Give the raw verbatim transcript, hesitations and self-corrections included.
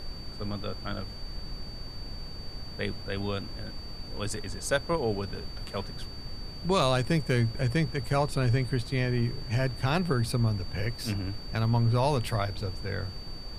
some of the kind of they they weren't. Uh, was it is it separate, or were the, the Celtics? Well, I think the I think the Celts and I think Christianity had converts among the Picts mm-hmm. and amongst all the tribes up there.